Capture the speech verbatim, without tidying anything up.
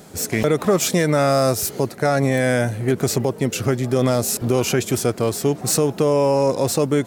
Rokrocznie na spotkanie wielkosobotnie przychodzi do nas do sześciuset osób. Są to osoby,